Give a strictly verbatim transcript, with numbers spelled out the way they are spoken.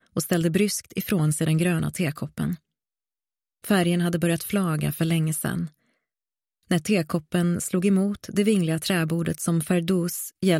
och ställde bryskt ifrån sig den gröna tekoppen. Färgen hade börjat flaga för länge sedan. När tekoppen slog emot det vingliga träbordet som Ferdous hjälpt